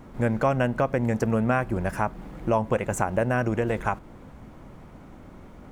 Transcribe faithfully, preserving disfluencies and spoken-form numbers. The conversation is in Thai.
เงินก้อนนั้นก็เป็นเงินจำนวนมากอยู่นะครับลองเปิดเอกสารด้านหน้าดูได้เลยครับ